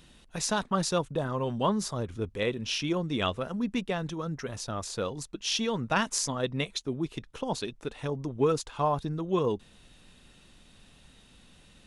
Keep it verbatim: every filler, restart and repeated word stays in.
I sat myself down on one side of the bed and she on the other, and we began to undress ourselves, but she on that side next the wicked closet that held the worst heart in the world.